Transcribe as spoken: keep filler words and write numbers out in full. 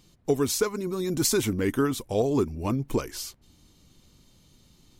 Over seventy million decision makers all in one place.